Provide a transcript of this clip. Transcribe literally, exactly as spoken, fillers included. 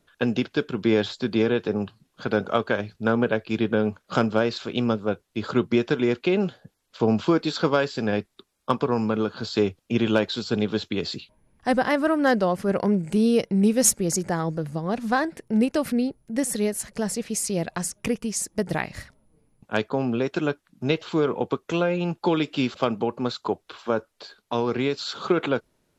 in diepte probeer studeer het en gedink, okay, nou moet ek hierdie ding gaan wys vir iemand wat die groep beter leer ken, vir hom foto's gewys en hy het amper onmiddellik gesê, hierdie lyk soos 'n nuwe spesie. Hy beywer hom nou daarvoor om die nuwe spesie te help bewaar, want niet of nie, dis reeds geklassifiseer as krities bedreig. Hy kom letterlik net voor op 'n klein kolletjie van botmuskop wat alreeds grootlik